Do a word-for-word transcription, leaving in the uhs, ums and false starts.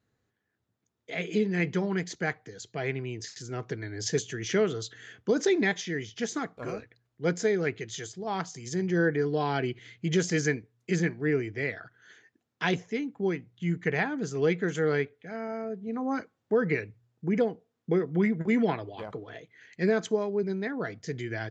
and I don't expect this by any means because nothing in his history shows us, but let's say next year he's just not good. Uh-huh. Let's say like it's just lost. He's injured a lot. He, he just isn't isn't really there. I think what you could have is the Lakers are like, uh, you know what? We're good. We don't, we're, we, we want to walk yeah. away. And that's well within their right to do that.